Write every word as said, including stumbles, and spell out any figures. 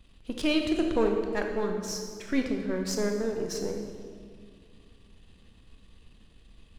He came to the point at once, treating her ceremoniously.